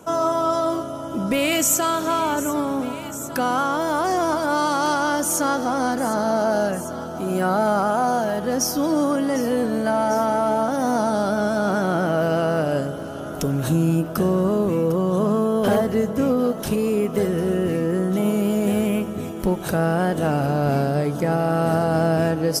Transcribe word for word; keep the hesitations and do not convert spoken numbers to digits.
बेसहारों का सहारा या रसूल अल्लाह, तुम्हीं को हर दुखी दिल ने पुकारा या